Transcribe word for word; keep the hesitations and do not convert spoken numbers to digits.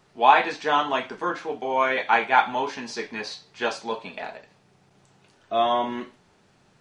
Why does John like the Virtual Boy? I got motion sickness just looking at it. Um,